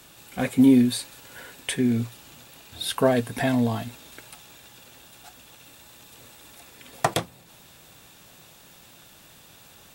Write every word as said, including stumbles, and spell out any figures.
I can use to scribe the panel line.